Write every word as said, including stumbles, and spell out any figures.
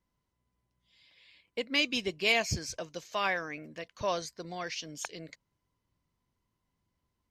It may be the gases of the firing that caused the Martians' incursion.